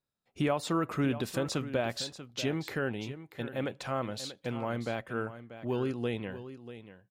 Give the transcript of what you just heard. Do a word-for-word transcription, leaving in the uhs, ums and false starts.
He also recruited he also defensive recruited backs defensive Jim Kearney Jim Kearney and Emmett Thomas and, Emmett Thomas and linebacker, and linebacker Willie Lanier.